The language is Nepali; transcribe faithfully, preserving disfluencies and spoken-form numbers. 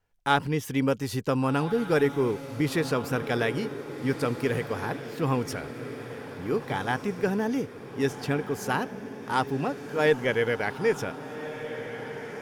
आफ्नी श्रीमतीसित मनाउँदै गरेको विशेष अवसरका लागि यो चम्किरहेको हार सुहाउँछ। यो कालातीत गहनाले यस क्षणको सार आफूमा कैद गरेर राख्नेछ।